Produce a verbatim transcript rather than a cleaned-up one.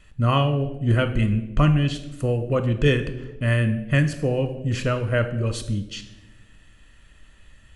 Now you have been punished for what you did, and henceforth you shall have your speech.